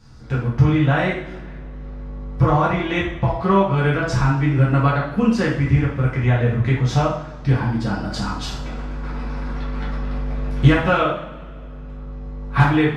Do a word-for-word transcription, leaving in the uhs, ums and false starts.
टोलीलाई प्रहरीले पक्राउ गरेर छानबिन गर्नबाट कुन चाहिँ विधि र प्रक्रियाले रोकेको छ त्यो हामी जान्न चाहन्छौँ। या त हामीले